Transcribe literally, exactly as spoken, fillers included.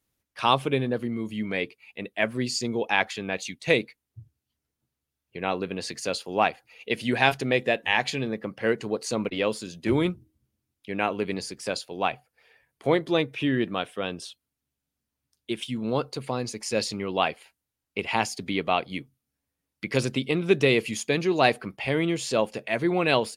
confident in every move you make and every single action that you take, you're not living a successful life. If you have to make that action and then compare it to what somebody else is doing, you're not living a successful life. Point blank period, my friends. If you want to find success in your life, it has to be about you. Because at the end of the day, if you spend your life comparing yourself to everyone else